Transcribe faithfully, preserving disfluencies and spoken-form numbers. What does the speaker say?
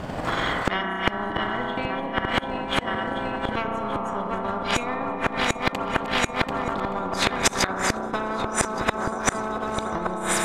masculine energy, lots and lots of love here. I want to trust fast.